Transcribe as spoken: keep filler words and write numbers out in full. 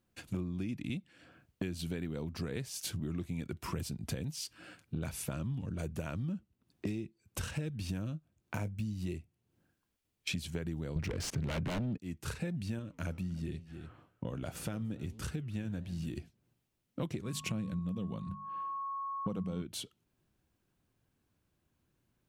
The lady is very well dressed. We're looking at the present tense. La femme or la dame est très bien habillée. She's very well dressed. La dame est très bien habillée. Or la femme est très bien habillée. Okay, let's try another one. What about